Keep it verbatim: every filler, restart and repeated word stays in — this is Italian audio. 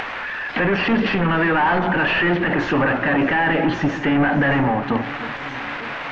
Per riuscirci non aveva altra scelta che sovraccaricare il sistema da remoto.